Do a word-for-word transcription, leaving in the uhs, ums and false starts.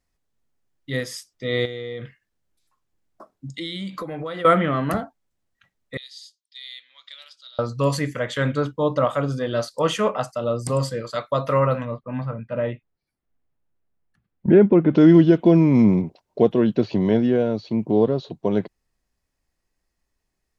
Y este, y como voy a llevar a mi mamá, este, me voy a quedar hasta las doce y fracción. Entonces puedo trabajar desde las ocho hasta las doce, o sea, cuatro horas nos las podemos aventar ahí. Bien, porque te digo, ya con cuatro horitas y media, cinco horas, o ponle que